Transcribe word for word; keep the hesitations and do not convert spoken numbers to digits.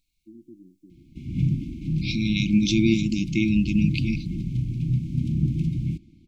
हाँ यार, मुझे भी याद आती है उन दिनों की।